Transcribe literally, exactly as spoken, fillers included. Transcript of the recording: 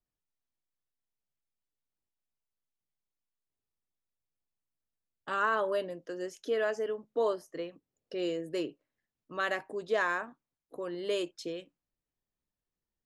Ah, bueno, entonces quiero hacer un postre que es de maracuyá con leche,